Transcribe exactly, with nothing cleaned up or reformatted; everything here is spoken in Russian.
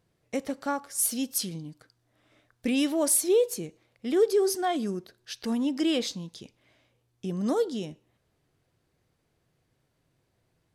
Это как светильник. При его свете люди узнают, что они грешники, и многие